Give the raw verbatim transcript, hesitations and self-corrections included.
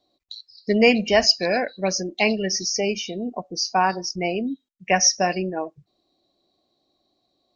The name Jasper was an Anglicisation of his father's name, Gasparino.